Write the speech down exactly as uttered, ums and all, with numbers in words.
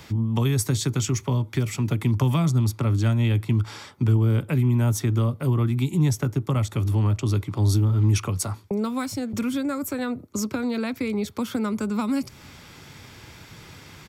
bo jesteście też już po pierwszym takim poważnym sprawdzianie, jakim były eliminacje do Euroligi i niestety porażka w dwumeczu z ekipą z Miskolca. No właśnie, drużynę oceniam zupełnie lepiej niż poszły nam te dwa mecze.